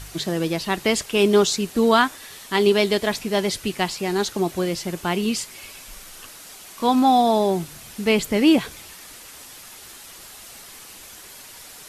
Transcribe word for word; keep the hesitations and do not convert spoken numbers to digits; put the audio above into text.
Museo de Bellas Artes, que nos sitúa al nivel de otras ciudades picasianas como puede ser París. ¿Cómo ve este día?